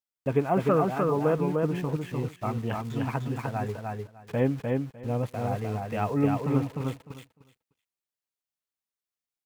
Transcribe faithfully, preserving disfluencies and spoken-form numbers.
لكن الفا والله يا ابني مش هاخد شغل عندي عندي حد بيسال عليه فاهم فاهم انا بسال عليه وبتاع اقول له